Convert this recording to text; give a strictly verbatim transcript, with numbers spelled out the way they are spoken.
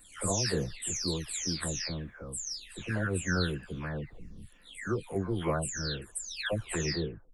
But all this is yours to do by saying so. It's a matter of nerves, in my opinion. You're overwrought nerves. That's what it is.